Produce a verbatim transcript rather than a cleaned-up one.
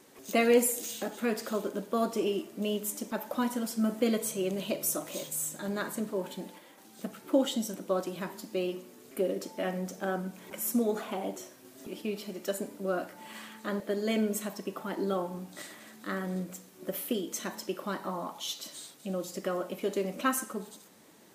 There is a protocol that the body needs to have quite a lot of mobility in the hip sockets, and that's important. The proportions of the body have to be good, and um, a small head, a huge head, it doesn't work, and the limbs have to be quite long, and the feet have to be quite arched in order to go. If you're doing a classical